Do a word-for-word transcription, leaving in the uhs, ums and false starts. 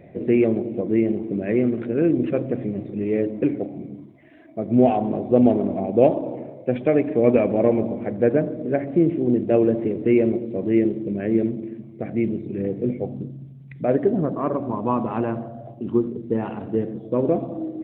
أساسيا واقتصاديا واجتماعيا من خلال المشاركة في مسؤوليات الحكومة. مجموعة منظمة من الأعضاء تشترك في وضع برامج محددة لتحسين شؤون الدولة سياسيا واقتصاديا واجتماعيا وتحديد مسؤوليات الحكومة. بعد كده هنتعرف مع بعض على الجزء بتاع أهداف الثورة.